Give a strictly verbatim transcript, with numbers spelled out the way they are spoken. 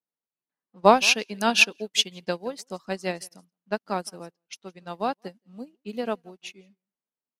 Ваше и наше общее недовольство хозяйством доказывает, что виноваты мы или рабочие.